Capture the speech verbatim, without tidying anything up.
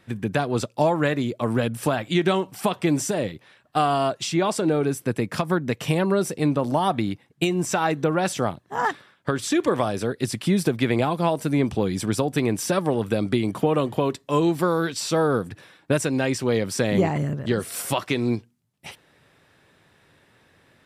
that that was already a red flag. You don't fucking say. Uh, she also noticed that they covered the cameras in the lobby inside the restaurant. Her supervisor is accused of giving alcohol to the employees, resulting in several of them being, quote unquote, overserved. That's a nice way of saying yeah, yeah, you're fucking